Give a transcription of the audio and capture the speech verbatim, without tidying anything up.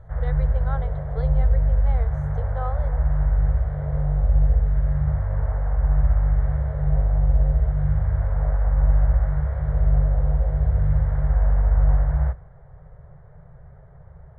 put everything on it, fling everything there, stick it all in.